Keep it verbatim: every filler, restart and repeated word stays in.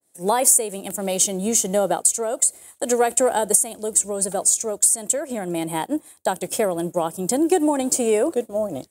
life-saving information you should know about strokes. The director of the Saint Luke's Roosevelt Stroke Center here in Manhattan, Doctor Carolyn Brockington. Good morning to you. Good morning.